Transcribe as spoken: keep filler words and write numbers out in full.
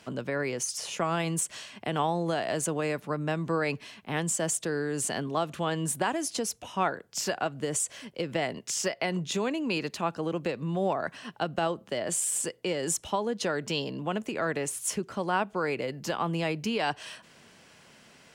on the various shrines, and all uh, as a way of remembering ancestors and loved ones. That is just part of this event. And joining me to talk a little bit more about this is Paula Jardine, one of the artists who collaborated on the idea